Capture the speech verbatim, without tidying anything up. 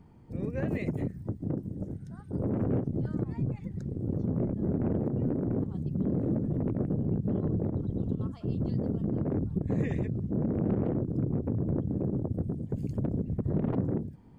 Oo gani.